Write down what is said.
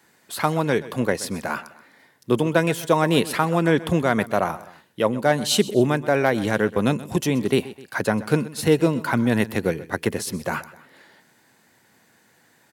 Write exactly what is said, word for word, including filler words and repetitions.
상원을 통과했습니다. 노동당의 수정안이 상원을 통과함에 따라 연간 십오만 달러 이하를 버는 호주인들이 가장 큰 세금 감면 혜택을 받게 됐습니다.